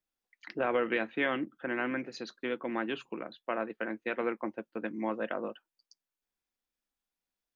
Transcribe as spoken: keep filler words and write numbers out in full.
La abreviación generalmente se escribe con mayúsculas para diferenciarlo del concepto de moderador.